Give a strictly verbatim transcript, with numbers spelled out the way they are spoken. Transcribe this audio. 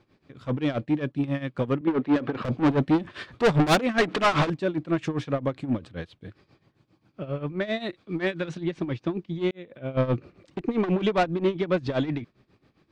खबरें आती रहती हैं, कवर भी होती हैं, फिर खत्म हो जाती हैं। तो हमारे यहाँ इतना हलचल, इतना शोर शराबा क्यों मच रहा है इस पे? uh, मैं मैं दरअसल ये समझता हूँ कि ये uh, इतनी मामूली बात भी नहीं कि बस जाली